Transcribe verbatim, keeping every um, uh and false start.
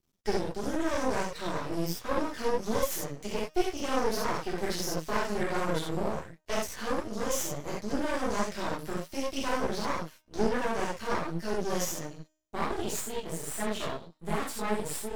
Go to Blue Nile dot com and use promo code LISTEN to get fifty dollars off your purchase of five hundred dollars or more. That's code LISTEN at Blue Nile dot com for fifty dollars off. Blue Nile dot com, code LISTEN. Quality sleep is essential. That's why the sleep